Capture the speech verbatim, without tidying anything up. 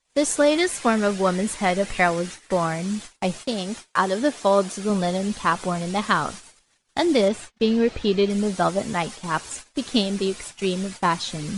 This latest form of woman's head apparel was born, I think, out of the folds of the linen cap worn in the house, and this, being repeated in the velvet nightcaps, became the extreme of fashion.